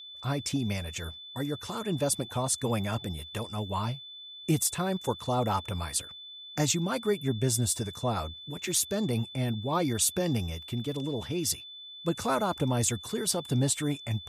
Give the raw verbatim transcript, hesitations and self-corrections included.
I T manager, are your cloud investment costs going up and you don't know why? It's time for Cloud Optimizer. As you migrate your business to the cloud, what you're spending and why you're spending it can get a little hazy. But Cloud Optimizer clears up the mystery and